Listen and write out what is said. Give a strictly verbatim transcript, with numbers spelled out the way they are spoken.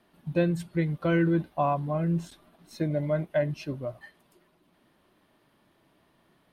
Then sprinkled with almonds, cinnamon and sugar.